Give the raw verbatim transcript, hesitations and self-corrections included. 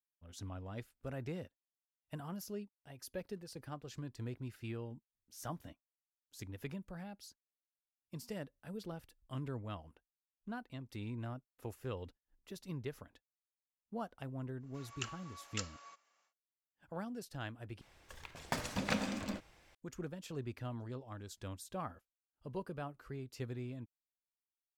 in my life, but I did. And honestly, I expected this accomplishment to make me feel something. Significant, perhaps? Instead, I was left underwhelmed. Not empty, not fulfilled, just indifferent. What, I wondered, was behind this feeling? Around this time, I began, which would eventually become Real Artists Don't Starve, a book about creativity and